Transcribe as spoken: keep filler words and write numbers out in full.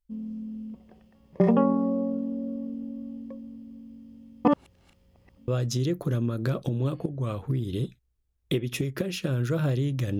Bagiire kuramaga omwaka ogwahwire ebicweka nshanju ahari igana